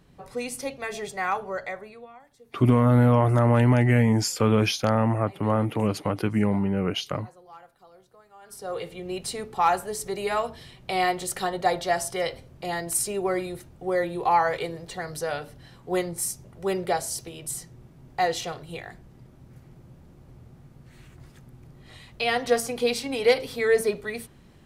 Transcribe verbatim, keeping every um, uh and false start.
تو دوران راهنمایی مگه اینستا داشتم؟ حتما تو قسمت بیوم می نوشتم. So if you need to pause this video and just kind of digest it and see where you where you are in terms of wind wind gust speeds as shown here. And just in case you need it, here is a brief